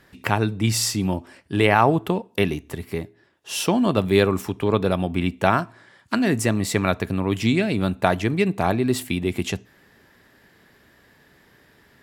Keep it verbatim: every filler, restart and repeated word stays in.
Caldissimo, le auto elettriche. Sono davvero il futuro della mobilità? Analizziamo insieme la tecnologia, i vantaggi ambientali e le sfide che ci attendono.